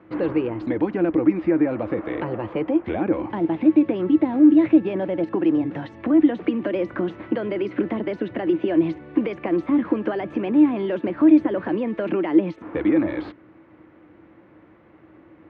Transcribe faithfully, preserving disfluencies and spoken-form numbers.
estos días? Me voy a la provincia de Albacete. ¿Albacete? Claro. Albacete te invita a un viaje lleno de descubrimientos, pueblos pintorescos, donde disfrutar de sus tradiciones, descansar junto a la chimenea en los mejores alojamientos rurales. ¿Te vienes?